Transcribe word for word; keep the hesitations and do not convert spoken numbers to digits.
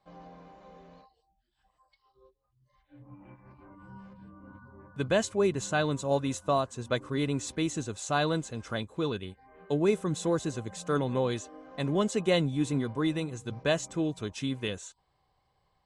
The best way to silence all these thoughts is by creating spaces of silence and tranquility, away from sources of external noise, and once again using your breathing as the best tool to achieve this.